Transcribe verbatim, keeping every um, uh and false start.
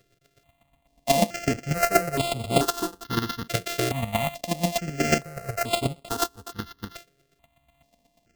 Auch für diese müssen hohe Qualifikationen nachgewiesen werden und Gesundheit verpflichtet.